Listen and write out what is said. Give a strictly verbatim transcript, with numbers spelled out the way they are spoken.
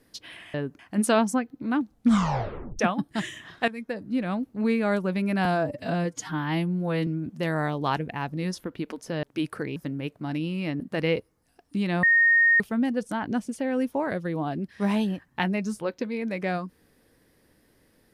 And so I was like, no, don't. I think that, you know, we are living in a, a time when there are a lot of avenues for people to be creative and make money, and that it, you know, from it, it's not necessarily for everyone. Right. And they just looked at me and they go,